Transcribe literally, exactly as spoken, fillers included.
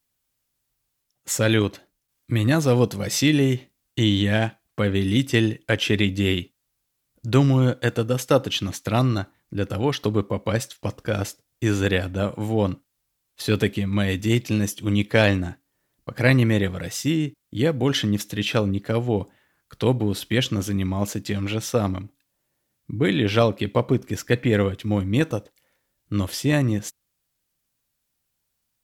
Салют, меня зовут Василий, и я повелитель очередей. Думаю, это достаточно странно для того, чтобы попасть в подкаст из ряда вон. Все-таки моя деятельность уникальна. По крайней мере, в России я больше не встречал никого, кто бы успешно занимался тем же самым. Были жалкие попытки скопировать мой метод, но все они